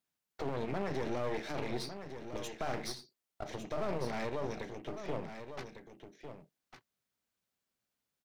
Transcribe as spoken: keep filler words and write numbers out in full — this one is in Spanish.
Con el manager Larry Harris, los Pacs afrontaban una era de reconstrucción.